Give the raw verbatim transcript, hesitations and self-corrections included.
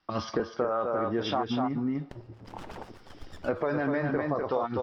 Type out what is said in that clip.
basket per dieci anni. E poi nel mentre ho fatto anche